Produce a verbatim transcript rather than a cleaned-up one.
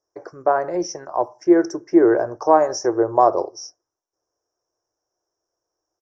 a combination of peer-to-peer and client-server models.